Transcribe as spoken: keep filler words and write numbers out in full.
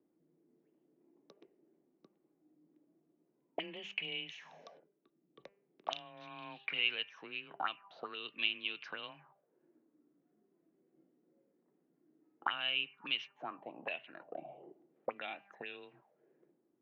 In this case, okay, let's see, absolute menu tool. I missed something, definitely. Forgot to